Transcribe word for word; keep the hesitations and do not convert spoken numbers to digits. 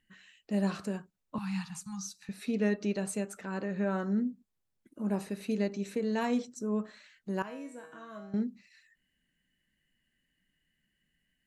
der dachte, oh ja, das muss für viele, die das jetzt gerade hören, oder für viele, die vielleicht so leise ahnen,